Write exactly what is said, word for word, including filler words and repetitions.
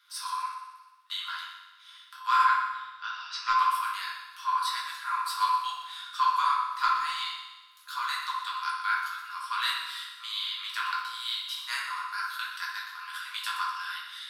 สองดีไหมเพราะว่าสำหรับบางคนเนี่ยพอใช้เป็นรองซ้อมปุ๊บเขาก็ทำให้เขาเล่นตกจังหวะมากขึ้นเนาะเขาเล่นมีมีจังหวะที่ที่แน่นอนมากขึ้นจากแต่ก่อนไม่เคยมีจังหวะเลย